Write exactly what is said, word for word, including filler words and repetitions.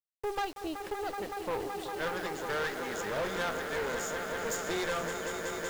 Who might be commitment phobes? Everything's very easy. All you have to do is just feed them,